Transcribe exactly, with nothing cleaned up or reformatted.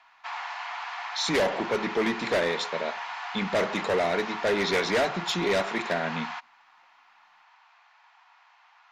Si occupa di politica estera, in particolare di paesi asiatici e africani.